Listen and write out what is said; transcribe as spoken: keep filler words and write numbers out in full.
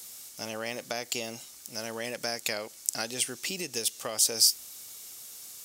then I ran it back in, and then I ran it back out. And I just repeated this process